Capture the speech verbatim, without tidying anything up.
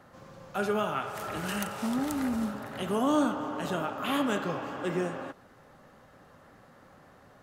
Ajwa, ego, ajwa, ameko,